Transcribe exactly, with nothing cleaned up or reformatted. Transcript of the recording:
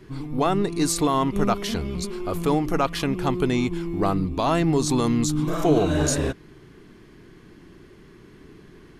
One Islam Productions, a film production company run by Muslims for Muslims.